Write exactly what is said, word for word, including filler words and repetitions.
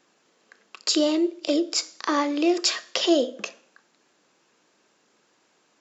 Jim ate a little cake.